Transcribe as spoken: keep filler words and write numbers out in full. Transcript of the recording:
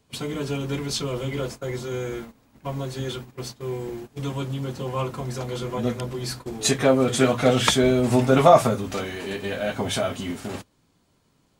przegrać, ale derby trzeba wygrać, także mam nadzieję, że po prostu udowodnimy to walką i zaangażowaniem no, na boisku. Ciekawe, czy okażesz się Wunderwaffe tutaj jakąś arki